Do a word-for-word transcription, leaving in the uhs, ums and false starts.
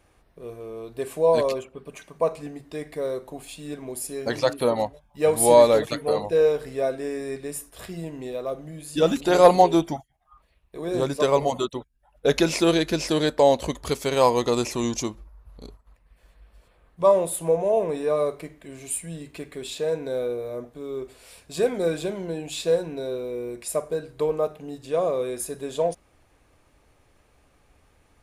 Euh, des fois, Ok. euh, je peux, pas- tu peux pas te limiter qu'à- qu'aux films, aux séries. Exactement. Il y a aussi les Voilà, exactement. documentaires, il y a les, les streams, il y a la Il y a musique, il y a littéralement de les... tout. Oui, Il y a littéralement exactement. de tout. Et quel serait, quel serait ton truc préféré à regarder sur YouTube? Bah, en ce moment, il y a quelques, je suis quelques chaînes euh, un peu. J'aime, j'aime une chaîne euh, qui s'appelle Donut Media, et c'est des gens